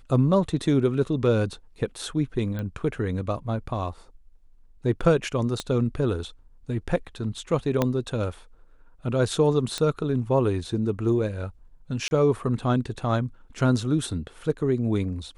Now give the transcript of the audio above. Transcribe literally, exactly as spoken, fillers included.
A multitude of little birds kept sweeping and twittering about my path. They perched on the stone pillars, they pecked and strutted on the turf, and I saw them circle in volleys in the blue air, and show from time to time translucent, flickering wings,